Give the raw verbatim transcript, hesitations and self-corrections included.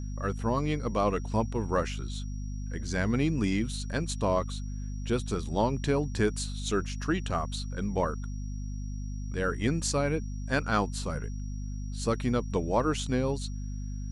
are thronging about a clump of rushes, examining leaves and stalks just as long-tailed tits search treetops and bark. They are inside it and outside it, sucking up the water snails